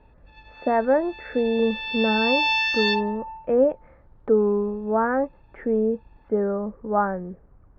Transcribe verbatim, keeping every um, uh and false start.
seven three nine two eight two one three zero one.